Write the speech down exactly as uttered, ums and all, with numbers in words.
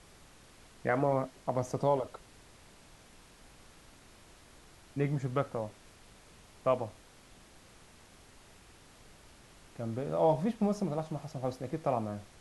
يا عم ابسطها لك. نجم شباك طبعا. طبعا. كان بي... اه مفيش ممثل ما طلعش مع حسن حسني، اكيد طلع معاه.